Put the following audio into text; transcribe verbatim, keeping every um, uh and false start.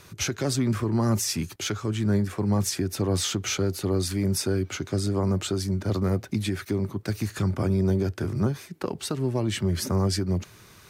przekazu informacji. Przechodzi na informacje coraz szybsze, coraz więcej przekazywane przez internet. Idzie w kierunku takich kampanii negatywnych i to obserwowaliśmy w Stanach Zjednoczonych.